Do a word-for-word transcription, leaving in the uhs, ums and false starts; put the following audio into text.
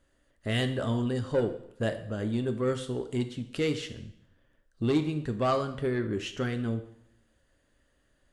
and only hope that by universal education, leading to voluntary restraint